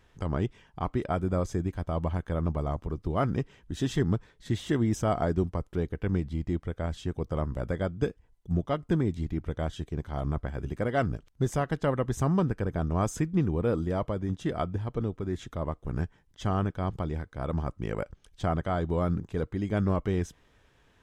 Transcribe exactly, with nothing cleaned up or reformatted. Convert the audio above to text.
තමයි අපි අද දවසේදී කතා බහ කරන්න බලාපොරොත්තු වන්නේ. විශේෂයෙන්ම ශිෂ්‍ය වීසා අයදුම් පත්‍රයකට මේ ජී ටී ප්‍රකාශය කොතරම් වැදගත්ද, මොකක්ද මේ ජී ටී ප්‍රකාශය කියන කාරණා පැහැදිලි කරගන්න. මේ සාකච්ඡාවට අපි සම්බන්ධ කරගන්නවා සිඩ්නි නුවර ලියාපදිංචි අධ්‍යාපන උපදේශිකාවක් වන චානකා පලිහක්කාර මහත්මියව. චානකා අයබෝවන් කියලා පිළිගන්නවා අපේ